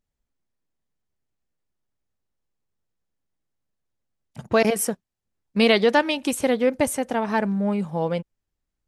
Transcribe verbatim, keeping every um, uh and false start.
Pues eso. Mira, yo también quisiera, yo empecé a trabajar muy joven.